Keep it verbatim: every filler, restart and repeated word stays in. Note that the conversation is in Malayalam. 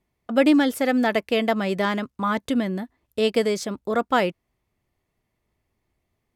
കബഡി മത്സരം നടക്കേണ്ട മൈദാനം മാറ്റുമെന്ന് ഏകദേശം ഉറപ്പായി